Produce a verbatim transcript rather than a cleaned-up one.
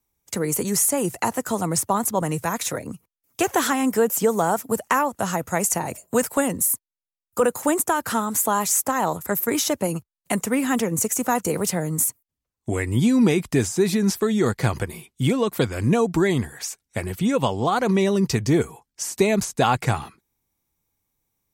Factories that use safe, ethical, and responsible manufacturing. Get the high-end goods you'll love without the high price tag with Quince. Go to quince.com slash style for free shipping and three sixty-five day returns. When you make decisions for your company, you look for the no-brainers. And if you have a lot of mailing to do, Stamps dot com